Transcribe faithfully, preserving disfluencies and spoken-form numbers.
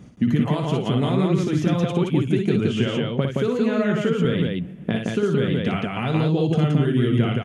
You can also anonymously tell us what you think of the show by filling out our survey at survey dot i love old time radio dot com.